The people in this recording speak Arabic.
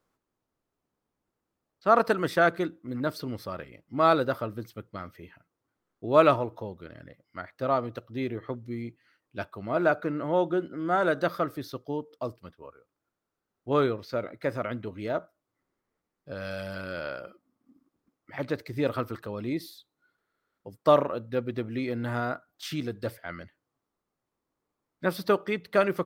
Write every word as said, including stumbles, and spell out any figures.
صارت المشاكل من نفس المصارعين، ما له دخل فينس ماكمان فيها ولا هولك هوجن، يعني مع احترامي وتقديري وحبي لكم، لكن هوجن ما له دخل في سقوط التيمت وورير. وورير صار كثر عنده غياب، أه حاجات كثيره خلف الكواليس، اضطر الدبليو دبليو انها تشيل الدفعه منه. نفس التوقيت كانوا